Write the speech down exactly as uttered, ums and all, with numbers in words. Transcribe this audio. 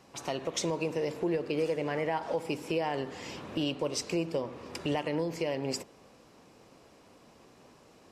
Hasta el próximo quince de julio que llegue de manera oficial y por escrito la renuncia del Ministerio.